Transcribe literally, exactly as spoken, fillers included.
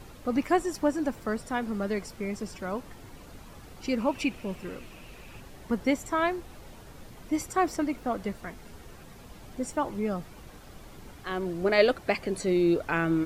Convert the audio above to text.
But because this wasn't the first time her mother experienced a stroke, she had hoped she'd pull through. But this time, this time something felt different. This felt real. Um, when I look back into um,